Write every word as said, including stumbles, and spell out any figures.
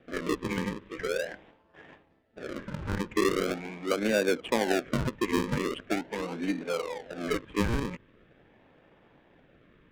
documenti, cioè anche la mia reazione